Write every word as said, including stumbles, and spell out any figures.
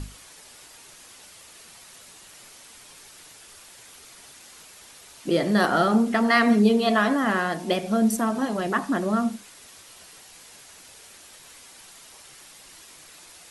Biển ở trong Nam hình như nghe nói là đẹp hơn so với ở ngoài Bắc mà đúng không?